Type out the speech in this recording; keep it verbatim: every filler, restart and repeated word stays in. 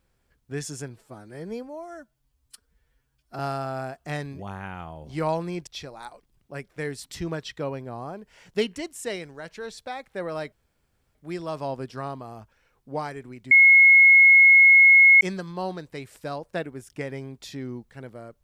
This isn't fun anymore. Uh, and wow, y'all need to chill out. Like, there's too much going on. They did say in retrospect, they were like, we love all the drama. Why did we do? In the moment, they felt that it was getting to kind of a